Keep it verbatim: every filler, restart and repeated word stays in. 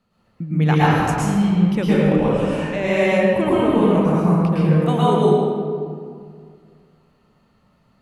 מילה. קרוע. כולם קוראים לו ככה, קרוע.